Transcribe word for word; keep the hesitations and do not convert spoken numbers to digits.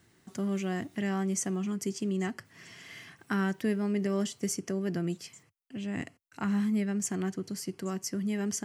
toho, že reálne sa možno cítim inak. A tu je veľmi dôležité si to uvedomiť, že aha, hnevam sa na túto situáciu, hnevam sa